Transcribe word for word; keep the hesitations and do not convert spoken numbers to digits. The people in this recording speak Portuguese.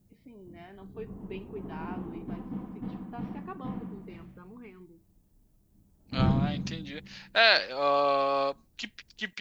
enfim, né, não foi bem cuidado e vai tipo, tá se acabando com o tempo, tá morrendo. Ah, entendi. É, uh, que, que,